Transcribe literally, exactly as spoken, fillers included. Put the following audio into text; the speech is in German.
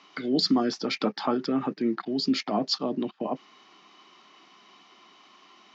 Großmeister Statthalter hat den Großen Staatsrat noch vorab